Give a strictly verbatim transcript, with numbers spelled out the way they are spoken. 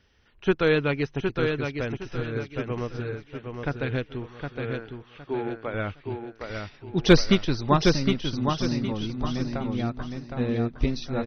Czy to jednak jest taki to jednak jest taki przy pomocy katechetów, katechetów, szkół, parafii, uczestniczy z własnej, z własnej woli. Pamiętam, ja pięć lat